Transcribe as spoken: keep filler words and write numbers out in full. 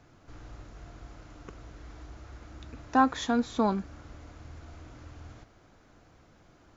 так шансон